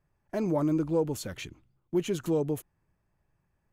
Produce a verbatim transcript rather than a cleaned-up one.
and one in the global section, which is global.